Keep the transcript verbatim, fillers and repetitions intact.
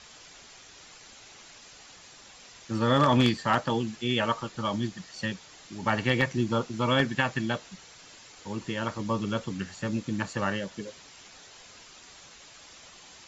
زراير قميص، فقعدت اقول ايه علاقه القميص بالحساب. وبعد كده جات لي زر- الزراير بتاعه اللابتوب، فقلت ايه علاقه برضه اللابتوب بالحساب، ممكن نحسب عليه او كده.